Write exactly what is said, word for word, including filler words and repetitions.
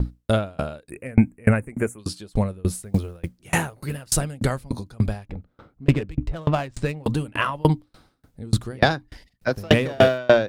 Uh, and and I think this was just one of those things where like, yeah, we're gonna have Simon and Garfunkel come back and make it a big televised thing. We'll do an album. It was great. Yeah, that's like uh,